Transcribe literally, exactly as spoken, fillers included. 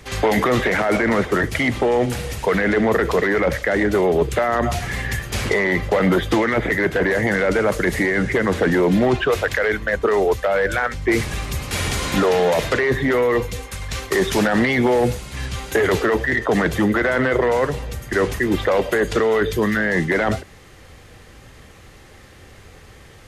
Fue un concejal de nuestro equipo, con él hemos recorrido las calles de Bogotá. Eh, cuando estuvo en la Secretaría General de la Presidencia nos ayudó mucho a sacar el metro de Bogotá adelante. Lo aprecio, es un amigo, pero creo que cometió un gran error. Creo que Gustavo Petro es un eh, gran